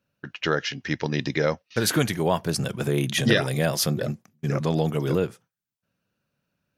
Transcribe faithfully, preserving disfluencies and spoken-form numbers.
direction people need to go. But it's going to go up, isn't it, with age and yeah. everything else, and, yeah. and you know, yeah. the longer we yeah. live.